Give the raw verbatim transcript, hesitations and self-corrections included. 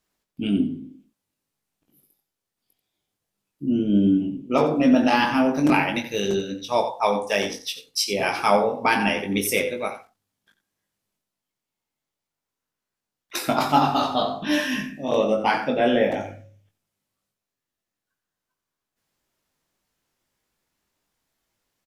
อืมอืมแล้วในบรรดาเฮาทั้งหลายนี่คือชอบเอาใจเชียร์เฮาบ้านไหนเป็นพิเศษหรือเปล่าโอ้ตตักก็ได้เลยอ่ะ